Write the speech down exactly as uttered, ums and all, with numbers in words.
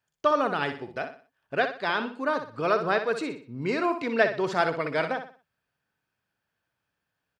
तल नआइपुग्दा र काम कुरा गलत भएपछि मेरो टिमलाई दोषारोपण गर्दा